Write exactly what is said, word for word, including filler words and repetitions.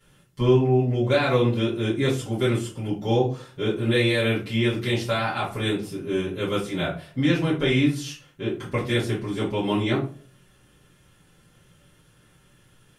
pelo lugar onde uh, esse governo se colocou uh, na hierarquia de quem está à frente uh, a vacinar. Mesmo em países uh, que pertencem, por exemplo, a uma União.